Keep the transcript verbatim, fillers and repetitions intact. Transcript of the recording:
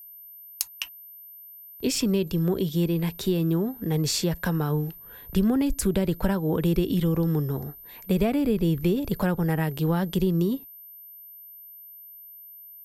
Ici nĩ ndimũ igĩrĩ na kĩenyũ na nĩ cia Kamau. Ndimũ nĩ itunda rĩkoragwo rĩrĩ irũrũ mũno. Rĩrĩa rĩrĩ rĩthĩ rĩkoragwo na rangi wa ngirini.